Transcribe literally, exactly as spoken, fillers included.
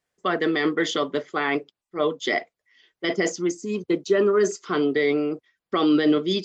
by the members of the FLANC project that has received a generous funding from the Norwegian